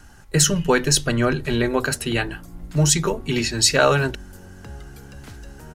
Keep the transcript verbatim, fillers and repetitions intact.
Es un poeta español en lengua castellana, músico y licenciado en antropología.